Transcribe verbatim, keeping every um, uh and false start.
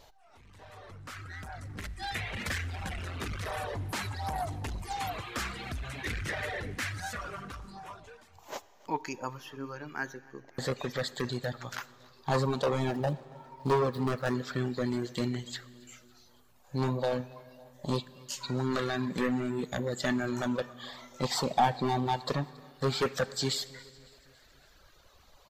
Okay, अब सुरु गरौँ आजको आजको प्रस्तुतितर्फ। आज म तपाईहरुलाई दुईवटा नेपाली फिल्मको न्युज दिनेछु। नम्बर एक, मङ्गलम रेमेडी अब च्यानल नम्बर एक सय आठ मा मात्र दुई सय पच्चीस